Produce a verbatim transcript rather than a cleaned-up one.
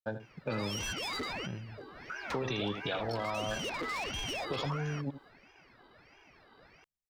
Ừ. Ừ. Tôi thì dạo uh, tôi không